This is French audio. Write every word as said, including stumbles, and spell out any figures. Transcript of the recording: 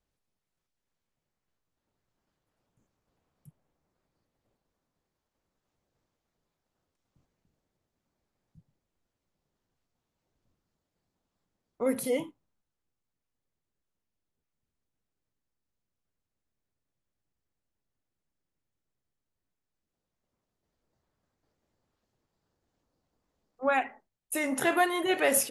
Ok. Ouais, c'est une très bonne idée parce